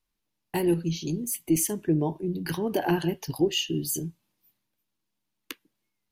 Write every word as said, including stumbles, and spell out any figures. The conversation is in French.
À l'origine, c'était simplement une grande arête rocheuse.